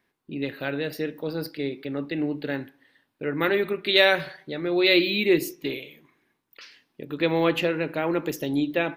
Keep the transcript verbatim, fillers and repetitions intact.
y dejar de hacer cosas que, que no te nutran. Pero hermano, yo creo que ya, ya me voy a ir, este, yo creo que me voy a echar acá una pestañita